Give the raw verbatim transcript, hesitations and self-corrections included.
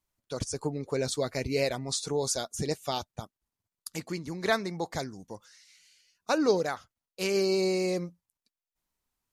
Raptors, comunque la sua carriera mostruosa se l'è fatta, e quindi un grande in bocca al lupo. Allora, ehm,